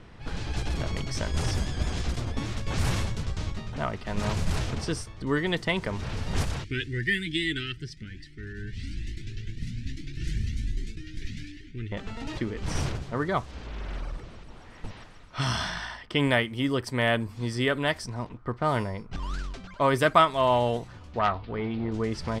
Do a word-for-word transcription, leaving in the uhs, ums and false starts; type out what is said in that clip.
That makes sense. Now I can though. It's just, we're gonna tank them. But we're gonna get off the spikes first. One hit, two hits. There we go. King Knight, he looks mad. Is he up next? No, Propeller Knight. Oh, is that bomb? Oh, wow. Way you waste my